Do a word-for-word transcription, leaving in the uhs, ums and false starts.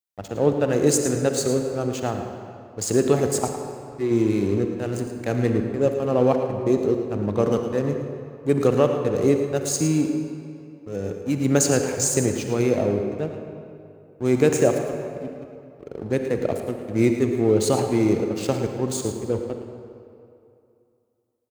عشان قُلت أنا يئست من نفسي وقُلت لأ مش هاعمل، بس لقيت واحد صاحبي قال لي: "لازم تكمّل وكده." فأنا روّحت البيت قُلت أمّا أجرّب تاني، جيت جرّبت لقيت نفسي آآ إيدي مثلًا اتحسّنت شوية أو كده، وجات لي أفكار وجات لي أفكار creative وصاحبي رشّح لي كورس وكده وخدته